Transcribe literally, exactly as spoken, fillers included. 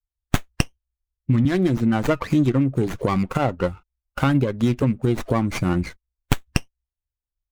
Munyanyazi naaza kuhingira omu kwezi kwa mukaaga kandi ageete omu kwezi kwa mushanju.